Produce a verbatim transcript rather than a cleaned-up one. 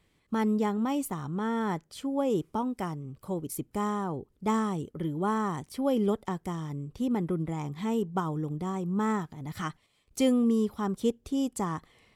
มันยังไม่สามารถช่วยป้องกันโควิด สิบเก้า ได้หรือว่าช่วยลดอาการที่มันรุนแรงให้เบาลงได้มากนะคะจึงมีความคิดที่จะ